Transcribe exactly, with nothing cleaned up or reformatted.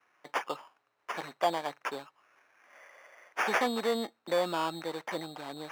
두고 저를 떠나갔지요. 세상 일은 내 마음대로 되는 게 아니었습니다.